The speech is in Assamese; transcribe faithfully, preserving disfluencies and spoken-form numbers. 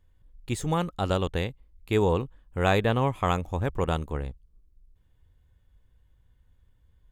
কিছুমান আদালতে কেৱল ৰায়দানৰ সাৰাংশহে প্ৰদান কৰে।